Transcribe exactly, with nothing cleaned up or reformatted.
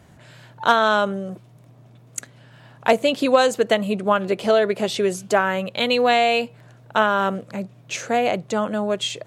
Um, I think he was, but then he wanted to kill her because she was dying anyway. Um, I Trey, I don't know which